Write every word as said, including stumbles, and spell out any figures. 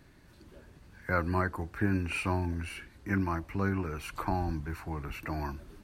Add Michael Penn's songs in my playlist Calm Before the Storm.